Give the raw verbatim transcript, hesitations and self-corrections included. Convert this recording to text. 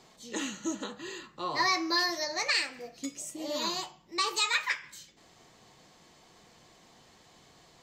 Ó. Não é manga, não é nada. O que que será? É... Mas é abacate.